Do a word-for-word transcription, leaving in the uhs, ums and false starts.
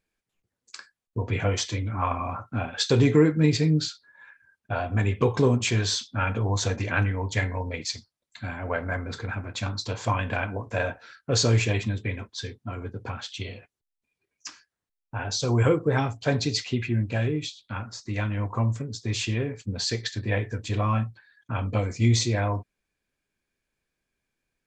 We'll be hosting our uh, study group meetings, uh, many book launches, and also the annual general meeting, uh, where members can have a chance to find out what their association has been up to over the past year. Uh, so we hope we have plenty to keep you engaged at the annual conference this year from the sixth to the eighth of July, and both U C L